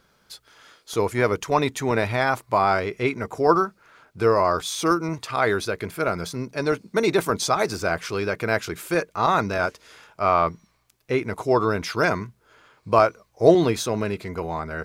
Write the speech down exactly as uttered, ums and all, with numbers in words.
So if you have a twenty-two and a half by eight and a quarter, there are certain tires that can fit on this. And, and there's many different sizes, actually, that can actually fit on that uh, eight and a quarter inch rim, but only so many can go on there.